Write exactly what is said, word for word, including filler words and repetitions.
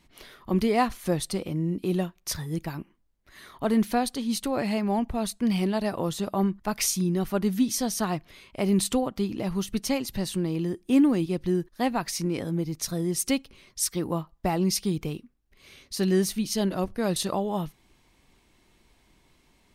Om det er første, anden eller tredje gang. Og den første historie her i Morgenposten handler der også om vacciner, for det viser sig, at en stor del af hospitalspersonalet endnu ikke er blevet revaccineret med det tredje stik, skriver Berlingske i dag. Således viser en opgørelse over,